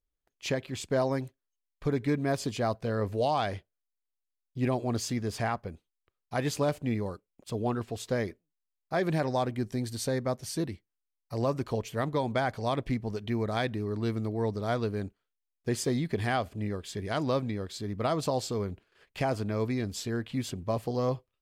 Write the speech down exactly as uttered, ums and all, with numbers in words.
check your spelling, put a good message out there of why you don't want to see this happen. I just left New York. It's a wonderful state. I even had a lot of good things to say about the city. I love the culture there. I'm going back. A lot of people that do what I do or live in the world that I live in, they say you can have New York City. I love New York City, but I was also in Casanova and Syracuse and Buffalo.